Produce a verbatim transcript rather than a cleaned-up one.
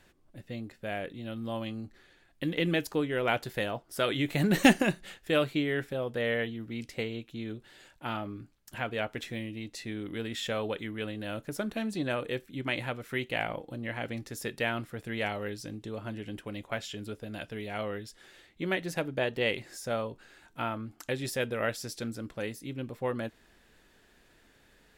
I think that, you know, knowing in, in med school, you're allowed to fail. So you can fail here, fail there, you retake, you um, have the opportunity to really show what you really know. Because sometimes, you know, if you might have a freak out when you're having to sit down for three hours and do one hundred twenty questions within that three hours, you might just have a bad day. So um, as you said, there are systems in place even before med.